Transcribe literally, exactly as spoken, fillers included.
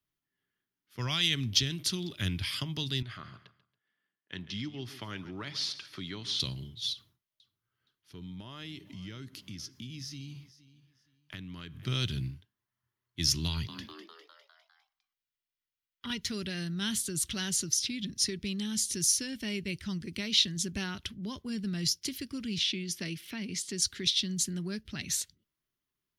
For I am gentle and humble in heart, and you will find rest for your souls. For my yoke is easy, and my burden is light. I taught a master's class of students who had been asked to survey their congregations about what were the most difficult issues they faced as Christians in the workplace.